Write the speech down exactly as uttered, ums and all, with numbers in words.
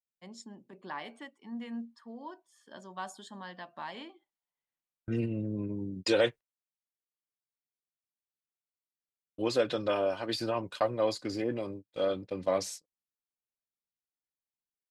Menschen begleitet in den Tod? Also, warst du schon mal dabei? Hm, direkt Großeltern, da habe ich sie noch im Krankenhaus gesehen und, äh, dann war's